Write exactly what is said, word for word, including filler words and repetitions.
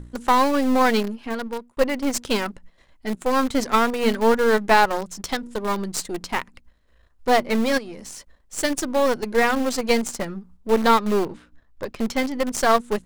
The following morning Hannibal quitted his camp and formed his army in order of battle to tempt the Romans to attack. But Aemilius, sensible that the ground was against him, would not move, but contented himself with